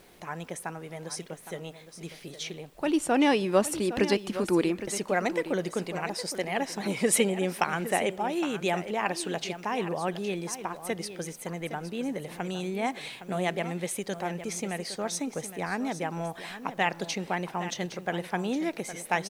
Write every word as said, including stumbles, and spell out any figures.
che stanno vivendo situazioni difficili. Quali sono i vostri sono progetti i vostri futuri? Sicuramente quello di continuare a sostenere i segni di infanzia e poi di ampliare sulla città i luoghi e gli spazi a disposizione dei bambini, delle famiglie. Noi abbiamo investito tantissime risorse in questi anni, abbiamo aperto cinque anni fa un centro per le famiglie che si sta